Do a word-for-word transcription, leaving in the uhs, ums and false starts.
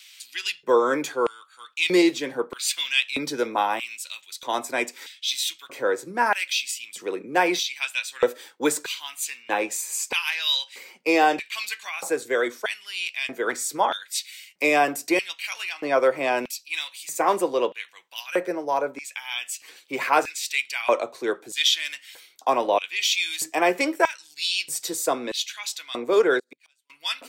really burned her, her image and her persona into the minds of Wisconsinites. She's super charismatic. She seems really nice. She has that sort of Wisconsin nice style, and it comes across as very friendly and very smart. And Daniel Kelly, on the other hand, you know, he sounds a little bit robotic in a lot of these ads. He hasn't staked out a clear position on a lot of issues, and I think that leads to some mistrust among voters, because when one